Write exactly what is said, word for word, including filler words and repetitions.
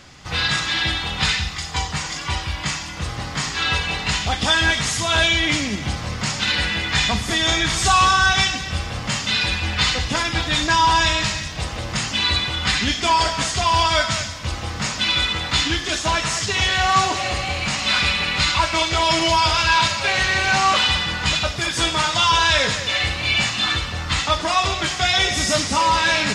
I can't explain. I'm feeling inside. That can't be denied. You're dark as dark. You're just like steel. I don't know what I feel. This is my life. A problem we face is some time.